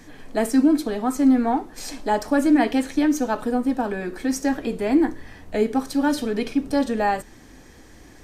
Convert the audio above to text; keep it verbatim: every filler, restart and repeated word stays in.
La seconde sur les renseignements. La troisième et la quatrième sera présentée par le cluster Eden et portera sur le décryptage de la